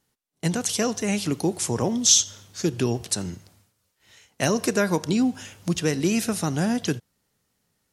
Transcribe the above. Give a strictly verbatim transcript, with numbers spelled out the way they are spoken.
En dat geldt eigenlijk ook voor ons, gedoopten. Elke dag opnieuw moeten wij leven vanuit het